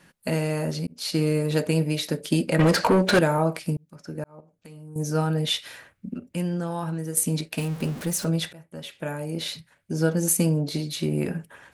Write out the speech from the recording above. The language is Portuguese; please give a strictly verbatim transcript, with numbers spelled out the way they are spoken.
É, a gente já tem visto aqui, é muito cultural aqui em Portugal, tem zonas enormes assim de camping, principalmente perto das praias, zonas assim de, de